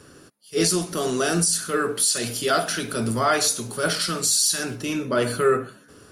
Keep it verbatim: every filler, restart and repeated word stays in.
Hazelton lends her psychiatric advice to questions sent in by her